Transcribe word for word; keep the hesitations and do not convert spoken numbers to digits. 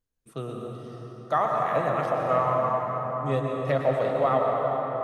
Phương. Có thể là nó không ngon, nhưng theo khẩu vị của ông